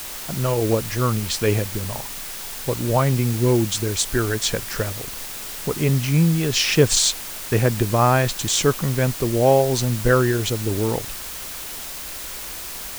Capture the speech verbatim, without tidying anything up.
know what journeys they had been on, what winding roads their spirits had traveled, what ingenious shifts they had devised to circumvent the walls and barriers of the world.